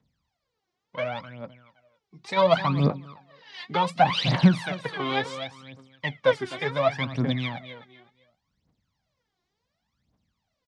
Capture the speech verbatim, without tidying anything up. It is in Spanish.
Bueno, sigo bajando. Ghost Argent. Esto es demasiado entretenido.